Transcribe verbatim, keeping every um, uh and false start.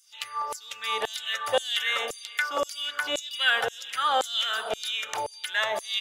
सुमिरन करे सुरुचि बड़ भागी, लहे